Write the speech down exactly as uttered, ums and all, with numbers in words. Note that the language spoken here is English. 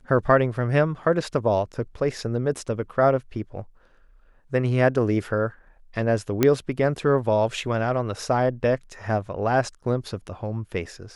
Her parting from him, hardest of all, took place in the midst of a crowd of people. Then he had to leave her, and as the wheels began to revolve, she went out on the side deck to have a last glimpse of the home faces.